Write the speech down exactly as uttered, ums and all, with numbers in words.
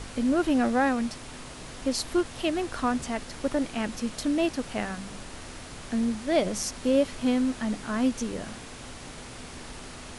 In moving around, his foot came in contact with an empty tomato can, and this gave him an idea.